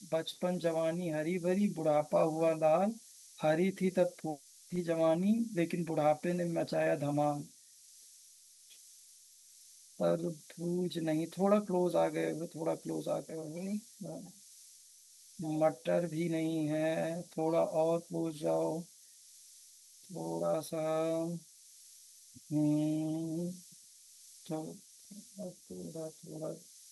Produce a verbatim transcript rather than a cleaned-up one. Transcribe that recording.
बचपन जवानी हरी भरी, बुढ़ापा हुआ लाल। हरी थी तब फूटी थी जवानी, लेकिन बुढ़ापे ने मचाया धमाल। तरबूज नहीं, थोड़ा क्लोज आ गए हो, थोड़ा क्लोज आ गए हो। मटर भी नहीं है, थोड़ा और क्लोज जाओ, थोड़ा सा। हम्म थोड़ा थोड़ा थोड़ा